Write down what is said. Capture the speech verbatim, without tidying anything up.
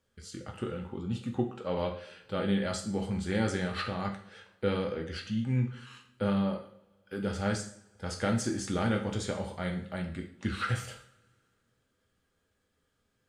jetzt die aktuellen Kurse nicht geguckt, aber da in den ersten Wochen sehr, sehr stark äh, gestiegen. Äh, das heißt, das Ganze ist leider Gottes ja auch ein, ein Geschäft.